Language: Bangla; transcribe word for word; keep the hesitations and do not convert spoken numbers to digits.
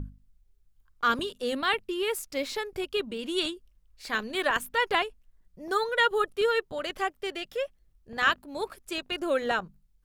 আমি এমআরটিএস স্টেশন থেকে বেরিয়েই সামনের রাস্তাটায় নোংরা ভর্তি হয়ে পড়ে থাকতে দেখে নাক মুখ চেপে ধরলাম।